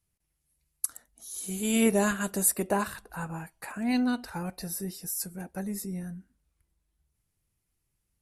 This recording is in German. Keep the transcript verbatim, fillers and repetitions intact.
Jeder hat es gedacht, aber keiner traute sich, es zu verbalisieren.